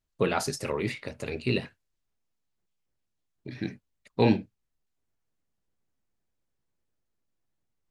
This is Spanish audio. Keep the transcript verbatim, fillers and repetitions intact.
Pues la haces terrorífica, tranquila. Ujú. Um,